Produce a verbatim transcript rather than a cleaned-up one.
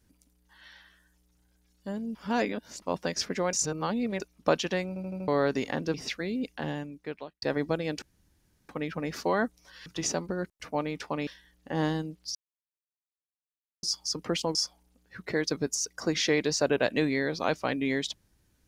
And hi, well, thanks for joining us in my budgeting for the end of three, and good luck to everybody in twenty twenty-four, December twenty twenty, and some personal. Who cares if it's cliche to set it at New Year's? I find New Year's to